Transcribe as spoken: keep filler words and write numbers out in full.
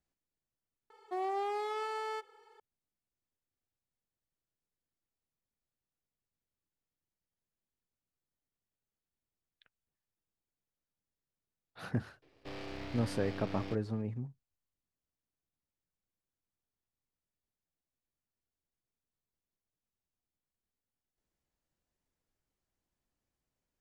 No sé, capaz por eso mismo.